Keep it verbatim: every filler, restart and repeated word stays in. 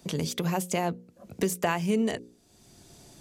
Du hast ja bis dahin